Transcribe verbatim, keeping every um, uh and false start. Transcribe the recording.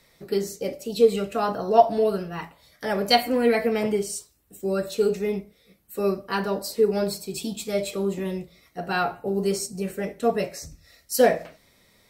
because it teaches your child a lot more than that. And I would definitely recommend this for children, for adults who want to teach their children about all these different topics. So,